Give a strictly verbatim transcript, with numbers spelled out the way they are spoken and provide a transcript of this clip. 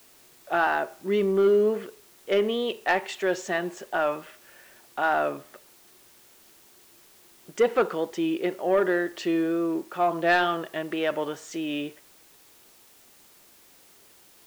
uh, remove any extra sense of, of difficulty in order to calm down and be able to see